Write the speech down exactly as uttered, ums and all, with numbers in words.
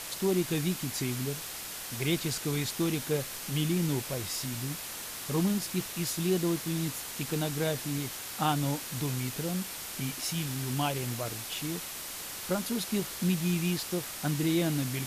историка Вики Циглер, греческого историка Мелину Пайсиду, румынских исследовательниц иконографии Анну Думитрон и Сильвию Марин Баруччи, французских медиевистов Андриена Бель